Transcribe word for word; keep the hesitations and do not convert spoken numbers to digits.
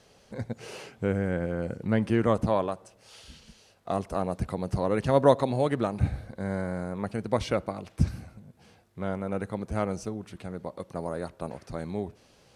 Men Gud har talat. Allt annat är kommentarer. Det kan vara bra att komma ihåg ibland. Man kan inte bara köpa allt. Men när det kommer till Herrens ord så kan vi bara öppna våra hjärtan och ta emot.